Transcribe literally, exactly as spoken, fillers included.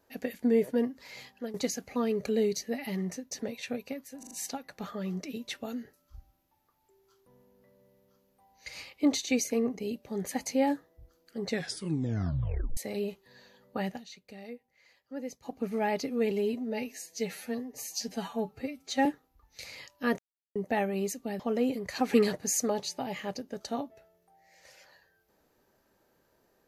a bit of movement, and I'm just applying glue to the end to make sure it gets stuck behind each one. Introducing the poinsettia and just see where that should go. And with this pop of red, it really makes a difference to the whole picture. Adding berries where holly and covering up a smudge that I had at the top.